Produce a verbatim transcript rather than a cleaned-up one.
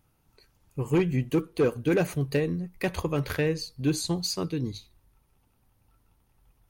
Rue du Docteur Delafontaine, quatre-vingt-treize, deux cents Saint-Denis